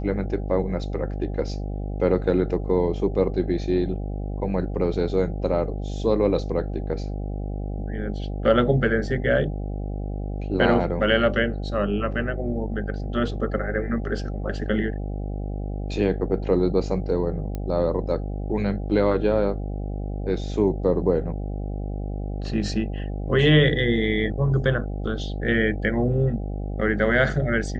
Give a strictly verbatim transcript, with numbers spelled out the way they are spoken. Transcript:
simplemente para unas prácticas, pero que le tocó súper difícil como el proceso de entrar solo a las prácticas. Toda la competencia que hay, pero Claro, vale la pena, o sea, vale la pena como meterse en todo eso para trabajar en una empresa como ese calibre. sí, Ecopetrol es bastante bueno, la verdad. Un empleo allá es súper bueno. Sí, sí. Oye, eh, Juan, qué pena. Entonces, eh, tengo un. Ahorita voy a, a ver si